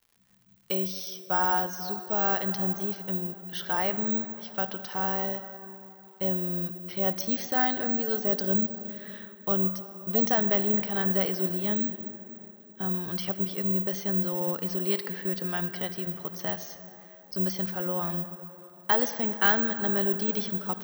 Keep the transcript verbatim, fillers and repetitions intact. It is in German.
Ich war super intensiv im Schreiben. Ich war total im Kreativsein irgendwie so sehr drin. Und Winter in Berlin kann einen sehr isolieren. Ähm, und ich habe mich irgendwie 'n bisschen so isoliert gefühlt in meinem kreativen Prozess, so 'n bisschen verloren. Alles fing an mit 'ner Melodie, die ich im Kopf